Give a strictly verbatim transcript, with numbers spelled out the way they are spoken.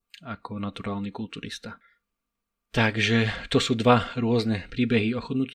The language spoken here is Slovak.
ako naturálny kulturista. Takže to sú dva rôzne príbehy o chodnutí